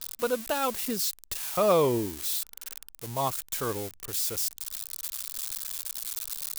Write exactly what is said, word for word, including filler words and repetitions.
But about his toes, the Mock Turtle persists.